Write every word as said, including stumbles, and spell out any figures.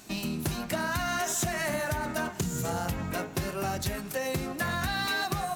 in figa serata fatta per la gente innamorata.